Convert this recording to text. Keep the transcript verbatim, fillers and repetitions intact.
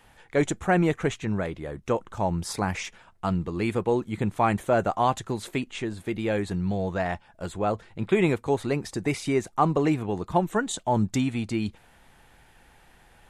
Go to premierchristianradio.com slash unbelievable. You can find further articles, features, videos and more there as well, including, of course, links to this year's Unbelievable the Conference on D V D